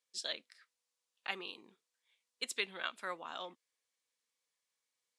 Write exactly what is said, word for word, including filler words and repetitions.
It's like, I mean, it's been around for a while.